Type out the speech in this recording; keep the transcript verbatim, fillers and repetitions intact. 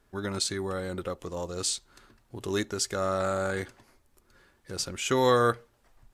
we're going to see where I ended up with all this. We'll delete this guy. Yes, I'm sure.